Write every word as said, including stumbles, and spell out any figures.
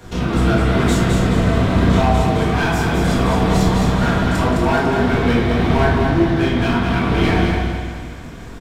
Why would they not have the